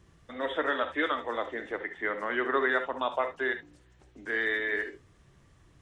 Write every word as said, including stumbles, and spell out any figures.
no se relacionan con la ciencia ficción, ¿no? Yo creo que ya forma parte de,